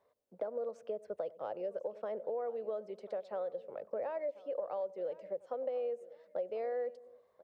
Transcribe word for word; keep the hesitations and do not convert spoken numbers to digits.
dumb little skits with like audios that we'll find, or we will do TikTok challenges for my choreography, or I'll do like different sunbaes. Like they're